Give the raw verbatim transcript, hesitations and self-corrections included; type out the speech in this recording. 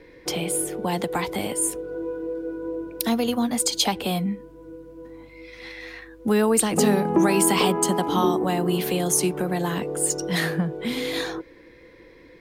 Notice where the breath is. I really want us to check in. We always like to race ahead to the part where we feel super relaxed.